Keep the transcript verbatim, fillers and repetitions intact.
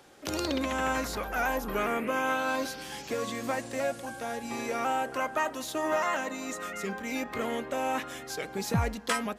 Só as brambas, que hoje vai ter putaria. Tropa do Soares, sempre pronta. Sequência de toma.